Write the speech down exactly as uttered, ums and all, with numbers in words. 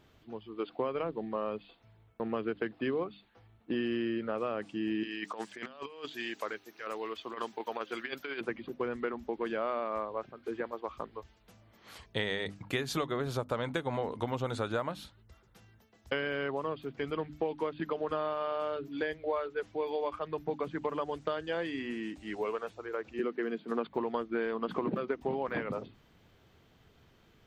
Mossos d'Escuadra con más, con más efectivos. Y nada, aquí confinados y parece que ahora vuelve a soplar un poco más el viento y desde aquí se pueden ver un poco ya bastantes llamas bajando. Eh, ¿Qué es lo que ves exactamente? ¿Cómo, cómo son esas llamas? Eh, bueno, se extienden un poco así como unas lenguas de fuego bajando un poco así por la montaña y, y vuelven a salir aquí lo que viene siendo unas columnas de unas columnas de fuego negras.